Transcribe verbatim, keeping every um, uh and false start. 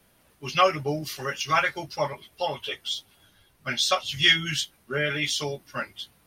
was notable for its radical politics, when such views rarely saw print.